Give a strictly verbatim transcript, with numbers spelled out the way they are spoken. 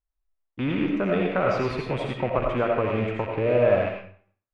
E também, cara, se você conseguir compartilhar com a gente qualquer